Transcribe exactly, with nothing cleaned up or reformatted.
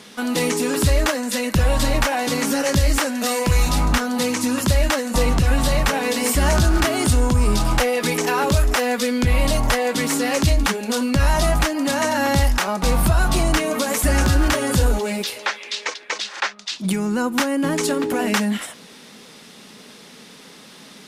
Monday, Tuesday, Wednesday, Thursday, Friday, Saturday, Sunday. Monday, Tuesday, Wednesday, Thursday, Friday, seven days a week. Every hour, every minute, every second, you know, night after night, I'll be fucking you right seven days a week. You love when I jump right in.